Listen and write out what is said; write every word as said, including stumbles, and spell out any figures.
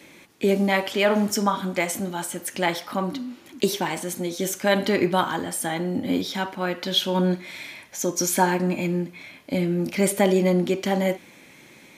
irgendeine Erklärung zu machen dessen, was jetzt gleich kommt. Ich weiß es nicht. Es könnte über alles sein. Ich habe heute schon sozusagen in, im kristallinen Gitternetz